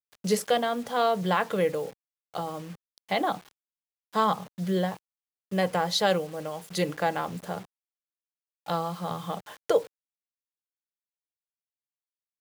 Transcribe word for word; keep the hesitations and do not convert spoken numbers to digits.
जिसका नाम था ब्लैक विडो, है ना? हाँ, ब्लैक नताशा रोमानॉफ जिनका नाम था। आ, हाँ हाँ तो